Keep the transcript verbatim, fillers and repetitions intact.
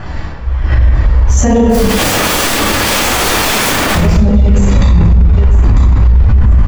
Салют.